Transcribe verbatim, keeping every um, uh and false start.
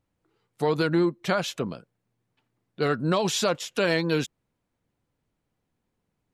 for the New Testament. There's no such thing as